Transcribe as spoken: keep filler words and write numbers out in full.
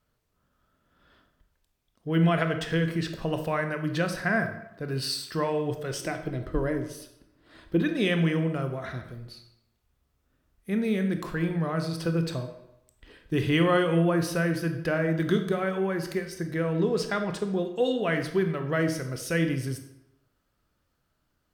We might have a Turkish qualifying that we just had, that is Stroll, Verstappen and Perez. But in the end, we all know what happens. In the end, the cream rises to the top. The hero always saves the day. The good guy always gets the girl. Lewis Hamilton will always win the race and Mercedes is